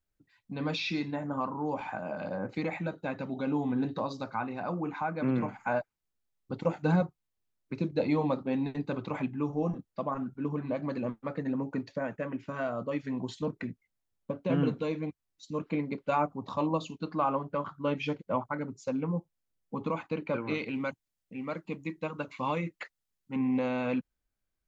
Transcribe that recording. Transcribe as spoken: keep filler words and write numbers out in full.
نمشي ان احنا هنروح آه، في رحله بتاعت ابو جالوم اللي انت قصدك عليها. اول حاجه امم. بتروح آه، بتروح دهب. بتبدا يومك بان انت بتروح البلو هول. طبعا البلو هول من اجمد الاماكن اللي ممكن تفع- تعمل فيها دايفنج وسنوركلينج. فبتعمل امم. الدايفنج سنوركلينج بتاعك وتخلص وتطلع، لو انت واخد لايف جاكيت او حاجه بتسلمه، وتروح تركب تمام. ايه المركب. المركب دي بتاخدك في هايك من